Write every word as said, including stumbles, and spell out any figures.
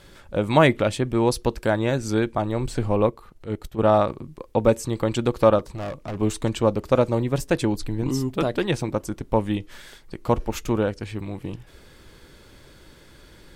W mojej klasie było spotkanie z panią psycholog, która obecnie kończy doktorat, na, albo już skończyła doktorat na Uniwersytecie Łódzkim, więc to, tak. to nie są tacy typowi korposzczury, jak to się mówi.